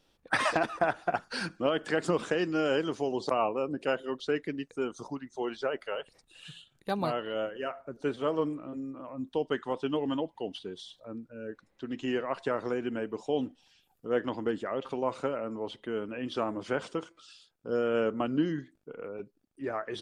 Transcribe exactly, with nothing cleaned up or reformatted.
Nou, ik trek nog geen uh, hele volle zalen. En ik krijg er ook zeker niet de uh, vergoeding voor die zij krijgt. Ja, maar maar uh, ja, het is wel een, een, een topic wat enorm in opkomst is. En uh, toen ik hier acht jaar geleden mee begon, werd ik nog een beetje uitgelachen en was ik een eenzame vechter. Uh, maar nu uh, ja, is